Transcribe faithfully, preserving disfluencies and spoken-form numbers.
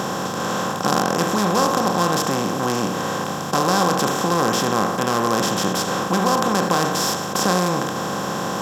Uh, if we welcome honesty, we allow it to flourish in our in our relationships. We welcome it by saying,